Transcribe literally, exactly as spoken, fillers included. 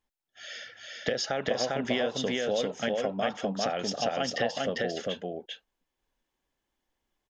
Deshalb, Deshalb wir sofort, sofort ein Vermarktungssalz, auch ein Testverbot. Ein Testverbot.